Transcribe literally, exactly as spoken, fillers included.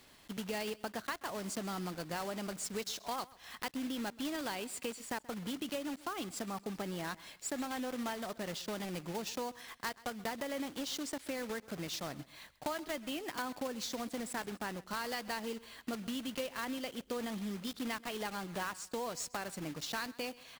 ibigay pagkakataon sa mga manggagawa na mag-switch off at hindi ma-penalize kaysa sa pagbibigay ng fine sa mga kumpanya sa mga normal na operasyon ng negosyo at pagdadala ng issue sa Fair Work Commission. Kontra din ang koalisyon sa nasabing panukala dahil magbibigay anila ito ng hindi kinakailangang gastos para sa negosyante